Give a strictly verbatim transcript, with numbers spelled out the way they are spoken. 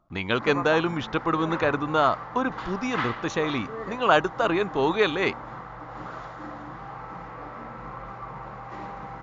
നിങ്ങൾക്ക് എന്തായാലും ഇഷ്ടപ്പെടുമെന്ന് കരുതുന്ന ഒരു പുതിയ നൃത്തശൈലി നിങ്ങൾ അടുത്തറിയാൻ പോവുകയല്ലേ?